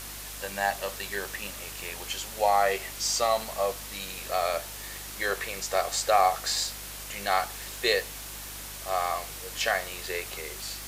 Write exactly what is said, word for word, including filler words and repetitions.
than that of the European A K, which is why some of the uh, European style stocks do not fit um, the Chinese A Ks.